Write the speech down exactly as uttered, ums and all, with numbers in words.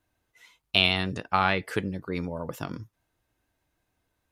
And I couldn't agree more with him.